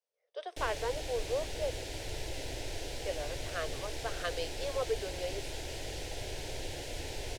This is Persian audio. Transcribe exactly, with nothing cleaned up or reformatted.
دو تا فرزند بزرگ داری. کلارا تنهاست و همگی ما به دنیای